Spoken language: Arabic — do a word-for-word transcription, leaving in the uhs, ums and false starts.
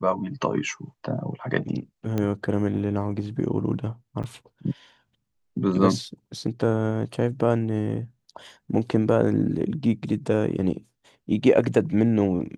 بقى ويلطايش وبتاع والحاجات دي. ايوه الكلام اللي العواجيز بيقولوه ده عارفه. بالظبط. بس بس انت شايف بقى ان ممكن بقى ال- الجيل الجديد ده يعني يجي اجدد منه